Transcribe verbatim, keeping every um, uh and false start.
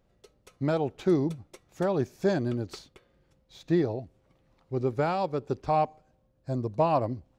metal tube, fairly thin in its steel, with a valve at the top and the bottom